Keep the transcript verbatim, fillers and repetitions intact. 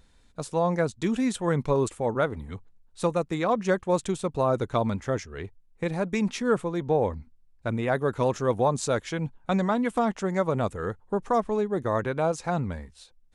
as long as duties were imposed for revenue, so that the object was to supply the common treasury, it had been cheerfully borne, and the agriculture of one section and the manufacturing of another were properly regarded as handmaids.